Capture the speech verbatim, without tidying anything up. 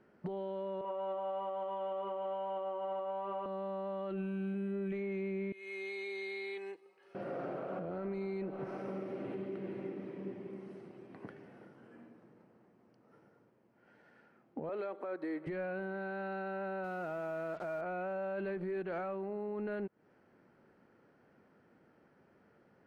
الضالين آمين. ولقد جاء آل فرعون